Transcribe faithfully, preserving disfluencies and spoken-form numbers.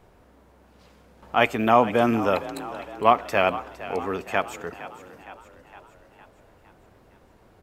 I can now bend the lock tab over the cap screw.